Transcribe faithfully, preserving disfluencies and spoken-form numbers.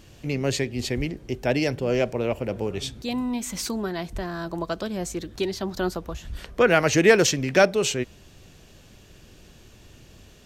Ni más de quince mil estarían todavía por debajo de la pobreza. ¿Quiénes se suman a esta convocatoria? Es decir, ¿quiénes ya mostraron su apoyo? Bueno, la mayoría de los sindicatos... Eh,